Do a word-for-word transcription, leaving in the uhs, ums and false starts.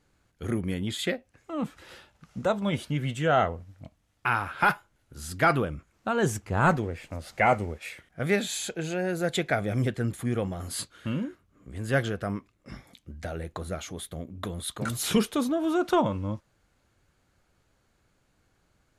Rumienisz się? No, dawno ich nie widziałem. No. Aha, zgadłem. Ale zgadłeś, no zgadłeś. A wiesz, że zaciekawia mnie ten twój romans. Hmm? Więc jakże tam daleko zaszło z tą gąską? No cóż to znowu za to, no?